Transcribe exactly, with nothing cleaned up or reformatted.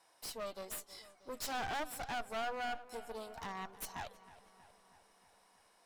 actuators, which are of Aurora pivoting arm type.